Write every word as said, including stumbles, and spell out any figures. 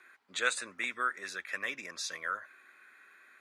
Justin Bieber is a Canadian singer.